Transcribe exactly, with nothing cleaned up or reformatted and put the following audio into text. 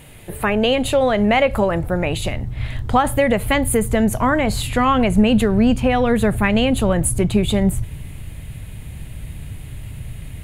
financial and medical information. Plus, their defense systems aren't as strong as major retailers or financial institutions.